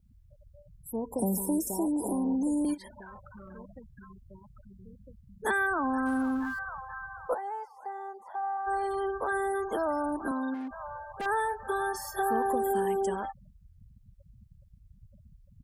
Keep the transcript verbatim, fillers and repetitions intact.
Everything I need now. Wasting time when you're not by my side. Vocalfy dot